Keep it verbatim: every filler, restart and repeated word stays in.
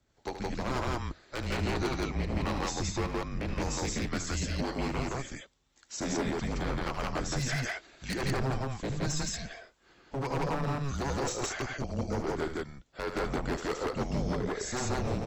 طبعا أن ينال المؤمنون نصيبا من نصيب المسيح وميراثه، سيكونون مع المسيح لأنهم في المسيح، وأمرا لا أستحقه أبدا، هذا مكافأته وإحسانه